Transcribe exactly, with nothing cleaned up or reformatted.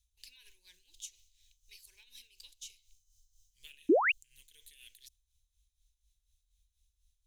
que madrugar mucho. Mejor vamos en mi coche. Vale, no creo que a Cristina...